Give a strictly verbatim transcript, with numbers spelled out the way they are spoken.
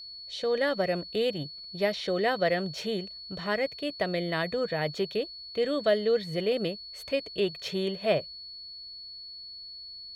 शोलावरम एरी या शोलावरम झील भारत के तमिलनाडु राज्य के तिरुवल्लुर ज़िले में स्थित एक झील है।